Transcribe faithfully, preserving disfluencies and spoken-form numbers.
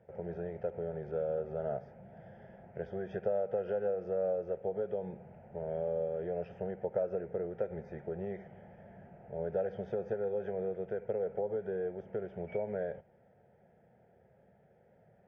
Kako mi za njih, tako i oni za, za nas. Presudit će ta, ta želja za, za pobedom uh, i ono što smo mi pokazali u prvoj utakmici kod njih. Uh, dali smo sve od sebe da dođemo do, do te prve pobede, uspjeli smo u tome.